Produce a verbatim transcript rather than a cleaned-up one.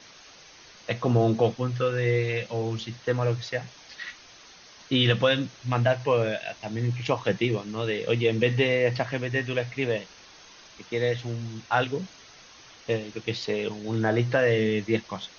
es como un conjunto de o un sistema o lo que sea. Y le pueden mandar pues también incluso objetivos, ¿no? De, oye, en vez de ChatGPT tú le escribes que quieres un algo, eh, yo qué sé, una lista de diez cosas.